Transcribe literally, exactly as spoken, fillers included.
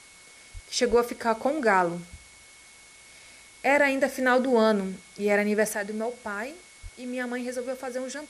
que chegou a ficar com um galo. Era ainda final do ano e era aniversário do meu pai e minha mãe resolveu fazer um jantar.